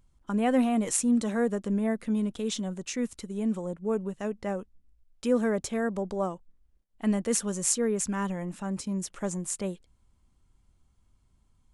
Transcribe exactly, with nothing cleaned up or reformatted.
On the other hand, it seemed to her that the mere communication of the truth to the invalid would, without doubt, deal her a terrible blow, and that this was a serious matter in Fantine's present state.